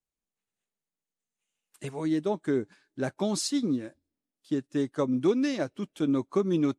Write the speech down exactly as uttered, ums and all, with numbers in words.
Et vous voyez donc que la consigne qui était comme donnée à toutes nos communautés